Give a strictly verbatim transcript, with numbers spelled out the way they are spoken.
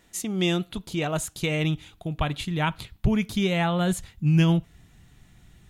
que elas querem compartilhar, porque elas não